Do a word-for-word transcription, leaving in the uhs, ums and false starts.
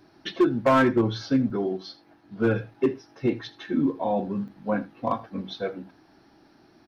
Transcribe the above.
Boosted by those singles, the It Takes Two album went platinum seven times.